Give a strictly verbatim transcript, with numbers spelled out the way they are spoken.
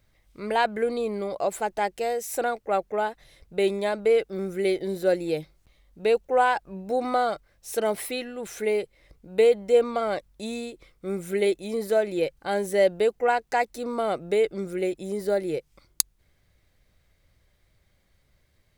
mlabluninu ofatake sran kura-kura be nya be mvle nzolie be kura buma sran filufle be dema i mvle nzolie anze be kura kakima be mvle nzolie